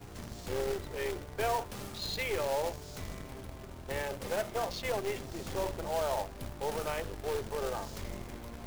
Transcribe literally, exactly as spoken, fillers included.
is a felt seal, and that felt seal needs to be soaked in oil overnight before you put it on.